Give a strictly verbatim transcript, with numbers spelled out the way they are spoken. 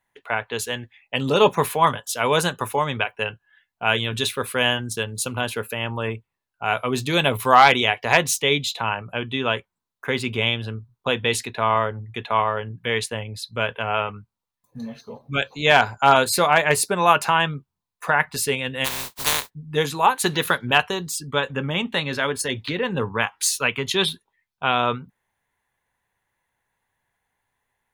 practice and, and little performance. I wasn't performing back then, uh, you know, just for friends and sometimes for family. Uh, I was doing a variety act. I had stage time. I would do like crazy games and play bass guitar and guitar and various things. But, um, that's cool. But yeah, uh, so I, I spent a lot of time practicing, and, and there's lots of different methods, but the main thing is I would say get in the reps. Like it's just, um,